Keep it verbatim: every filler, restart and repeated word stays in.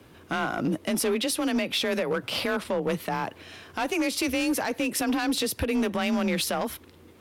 Um, and so we just want to make sure that we're careful with that. I think there's two things. I think sometimes just putting the blame on yourself